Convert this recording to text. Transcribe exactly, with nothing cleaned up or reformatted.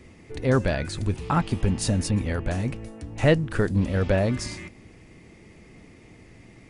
airbags with occupant sensing airbag, head curtain airbags,